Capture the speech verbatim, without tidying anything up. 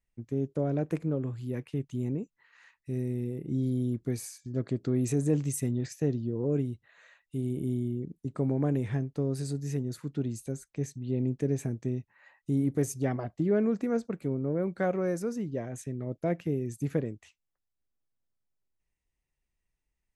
de toda la tecnología que tiene. Eh, y pues lo que tú dices del diseño exterior y, y, y- y cómo manejan todos esos diseños futuristas, que es bien interesante y pues llamativo en últimas, porque uno ve un carro de esos y ya se nota que es diferente.